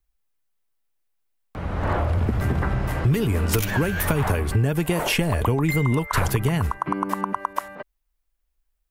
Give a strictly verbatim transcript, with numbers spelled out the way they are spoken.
Millions of great photos never get shared or even looked at again.